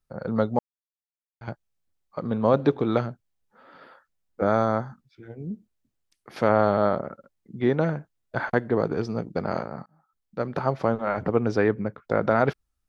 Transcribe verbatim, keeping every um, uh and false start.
المجموعة من المواد كلها. ف فاهمني؟ فجينا: يا حاج بعد إذنك، ده أنا ده امتحان فاينل، اعتبرني زي ابنك بتاع ده، أنا عارف